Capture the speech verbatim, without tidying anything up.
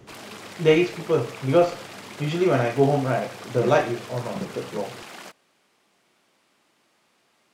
There is people because usually when I go home right, the light is on on the third floor.